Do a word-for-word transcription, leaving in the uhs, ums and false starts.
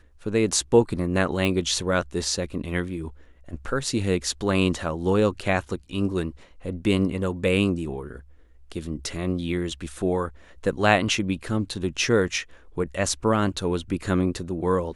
for they had spoken in that language throughout this second interview, and Percy had explained how loyal Catholic England had been in obeying the order, given ten years before, that Latin should become to the Church what Esperanto was becoming to the world.